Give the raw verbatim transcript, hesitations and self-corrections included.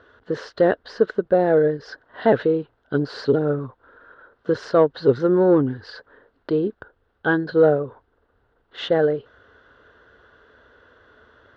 The steps of the bearers, heavy and slow, the sobs of the mourners, deep and low. Shelley.